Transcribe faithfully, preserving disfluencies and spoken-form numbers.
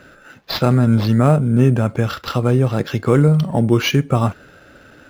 Sam Nzima naît d'un père travailleur agricole embauché par un